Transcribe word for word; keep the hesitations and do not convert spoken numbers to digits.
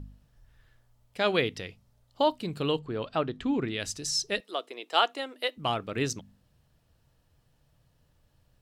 Cavete, hoc in colloquio audituri estis, et latinitatem et barbarismo.